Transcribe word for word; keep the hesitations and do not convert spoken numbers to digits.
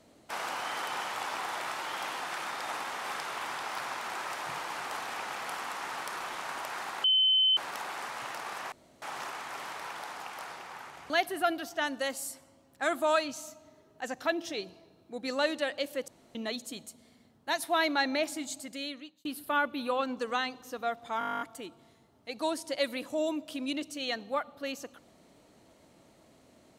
Let us understand this. Our voice as a country will be louder if it is united. That's why my message today reaches far beyond the ranks of our party. It goes to every home, community and workplace across